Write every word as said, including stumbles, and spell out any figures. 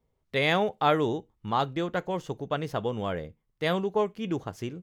তেওঁ আৰু মাক-দেউতাকৰ চকুপানী চাব নোৱাৰে তেওঁলোকৰ কি দোষ আছিল